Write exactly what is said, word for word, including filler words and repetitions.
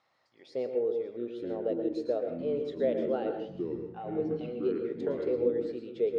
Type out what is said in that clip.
your samples, your loops, and all that good stuff in Scratch Live uh, with, and get your turntable or your C D J